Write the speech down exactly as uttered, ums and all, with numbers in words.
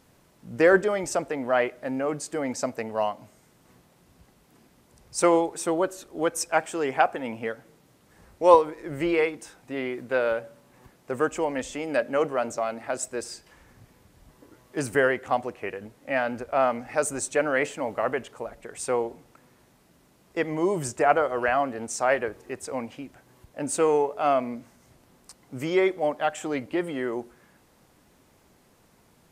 they're doing something right and Node's doing something wrong. So, so what's, what's actually happening here? Well, V eight, the, the, the virtual machine that Node runs on, has this, is very complicated and um, has this generational garbage collector. So it moves data around inside of its own heap. And so um, V eight won't actually give you